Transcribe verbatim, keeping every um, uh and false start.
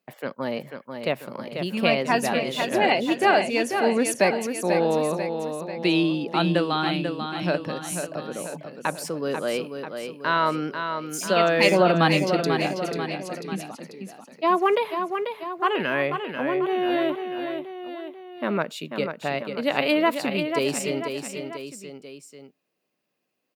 Definitely, definitely, definitely. He, he cares like, about it. Yeah, he does. He has full respect for the underlying purpose of it all. Absolutely. Absolutely. Um, um, so he gets paid a lot of money to do that. He's fine. Yeah, I wonder. I wonder. I don't know. I don't know. I wonder how much you'd get paid. It'd have to be decent, decent, decent, decent.